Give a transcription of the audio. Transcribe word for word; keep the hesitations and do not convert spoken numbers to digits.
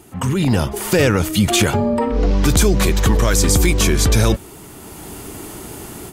greener, fairer future. The toolkit comprises features to help